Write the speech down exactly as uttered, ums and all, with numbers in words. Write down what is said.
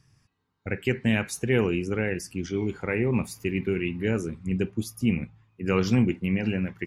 Ракетные обстрелы израильских жилых районов с территории Газы недопустимы и должны быть немедленно прекратены.